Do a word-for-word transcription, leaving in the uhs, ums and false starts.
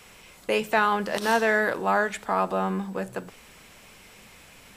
They found another large problem with the